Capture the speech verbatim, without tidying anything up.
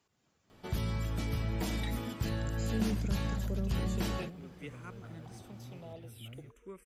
Wir haben eine dysfunktionale Struktur.